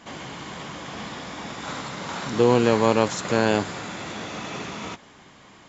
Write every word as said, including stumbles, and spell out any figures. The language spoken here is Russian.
доля воровская